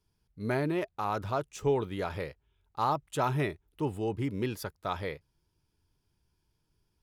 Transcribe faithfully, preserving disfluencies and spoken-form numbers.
میں نے آدھا چھوڑ دیا ہے، آپ چاہیں تو وہ بھی مل سکتا ہے۔